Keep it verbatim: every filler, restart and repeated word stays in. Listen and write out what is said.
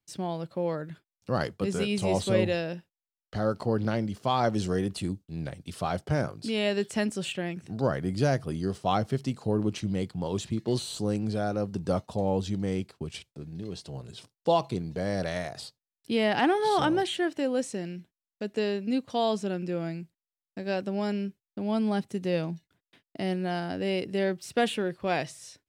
small the cord. Right, but it's the easiest also, way to. Paracord ninety-five is rated to ninety-five pounds. Yeah, the tensile strength. Right, exactly. Your five fifty cord, which you make most people's slings out of, the duck calls you make, which the newest one is fucking badass. Yeah, I don't know. So, I'm not sure if they listen, but the new calls that I'm doing, I got the one, the one left to do, and uh, they they're special requests.